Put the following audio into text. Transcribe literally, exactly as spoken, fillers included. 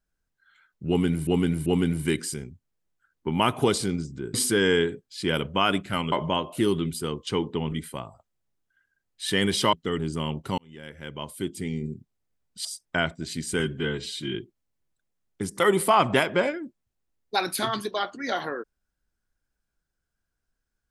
woman, woman, woman vixen. But my question is this. She said she had a body count, about killed himself, choked on B five. Shannon Sharpe, third his um cognac, had about fifteen after she said that shit. Is thirty-five that bad? A lot of times, about three, I heard.